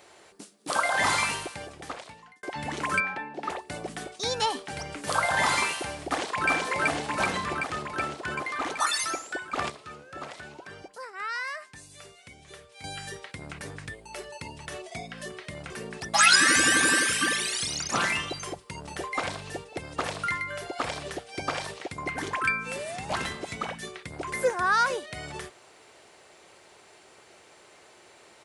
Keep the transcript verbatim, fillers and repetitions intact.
いいね。すごい。